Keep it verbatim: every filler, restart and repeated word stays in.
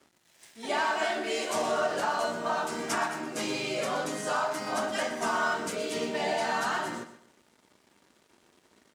Ja, wenn wir Urlaub machen, packen wir uns Socken und dann fahren wir